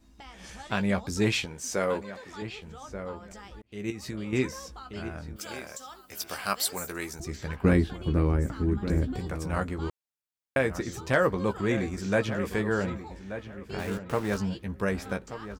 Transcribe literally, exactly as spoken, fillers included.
any opposition. So, any opposition. So it is who he is. And uh, it's perhaps one of the reasons he's been a great, although I, I would uh, think that's an arguable. Yeah, it's, it's a terrible look, really. He's a legendary figure, and uh, he probably hasn't embraced that